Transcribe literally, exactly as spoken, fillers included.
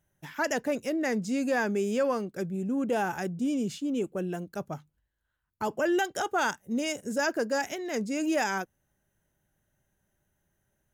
Haɗa kan 'yan Najeriya mai yawan ƙabilu da addini shi ne ƙwallon ƙafa. A ƙwallon ƙafa ne za ka ga 'yan Najeriya a